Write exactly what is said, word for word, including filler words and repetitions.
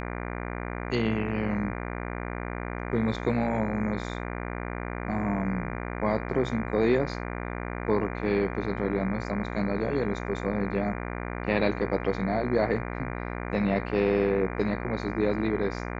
Eh, fuimos como unos am, cuatro o cinco días porque pues en realidad nos estamos quedando allá y el esposo de ella, que era el que patrocinaba el viaje, tenía que, tenía como esos días libres